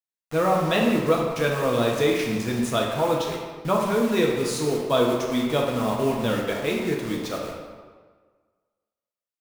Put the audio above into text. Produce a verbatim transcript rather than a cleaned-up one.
There are many rough generalizations in psychology, not only of the sort by which we govern our ordinary behavior to each other,